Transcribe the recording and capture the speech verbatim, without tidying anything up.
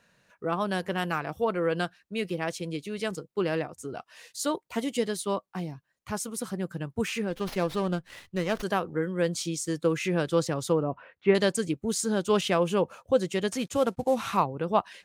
然后呢跟他拿了货的人呢没有给他钱，也就这样子不了了之了。所以他就觉得说，哎呀，他是不是很有可能不适合做销售呢？那要知道，人人其实都适合做销售的哦。觉得自己不适合做销售，或者觉得自己做的不够好的话，